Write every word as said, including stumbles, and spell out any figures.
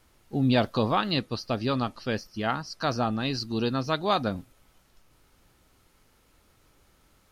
Umiarkowanie postawiona kwestia skazana jest z góry na zagładę.